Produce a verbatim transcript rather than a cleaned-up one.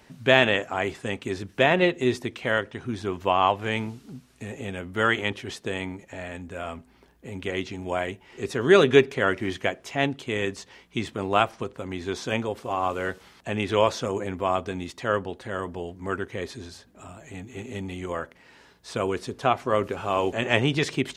Bennett, I think, is Bennett is the character who's evolving in, in a very interesting and um, engaging way. It's a really good character. He's got ten kids. He's been left with them. He's a single father, and he's also involved in these terrible, terrible murder cases uh, in, in, in New York. So it's a tough road to hoe, and, and he just keeps